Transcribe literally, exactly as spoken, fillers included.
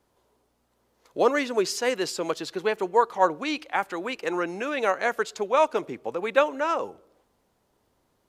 One reason we say this so much is because we have to work hard week after week in renewing our efforts to welcome people that we don't know.